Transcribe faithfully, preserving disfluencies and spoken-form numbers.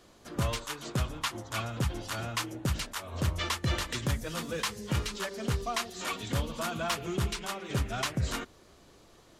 Bosses coming from time to time. Uh-huh. He's making a list, checking the files. He's gonna find out who's naughty and nice.